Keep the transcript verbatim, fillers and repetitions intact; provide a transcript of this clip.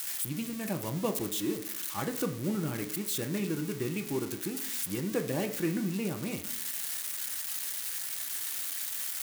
இது என்னடா வம்பா போச்சு, அடுத்த மூணு நாளைக்கு சென்னையிலிருந்து டெல்லி போறதுக்கு எந்த டைரக்ட் ட்ரெயினும் இல்லையாமே.